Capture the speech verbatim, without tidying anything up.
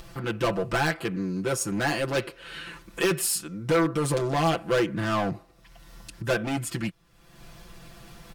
to double back and this and that. And like, it's there. There's a lot right now that needs to be